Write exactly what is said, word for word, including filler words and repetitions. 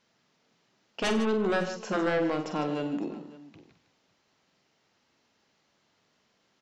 Cameron left Taller Mata Lembu.